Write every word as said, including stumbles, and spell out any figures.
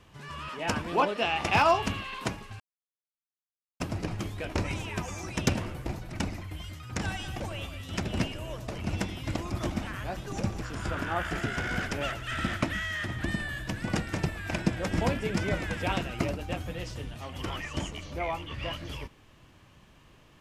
Yeah, I mean, what look, the hell? Good faces. That's just some narcissism right there. You're pointing to your vagina. You're the definition of narcissism. No, I'm the definition.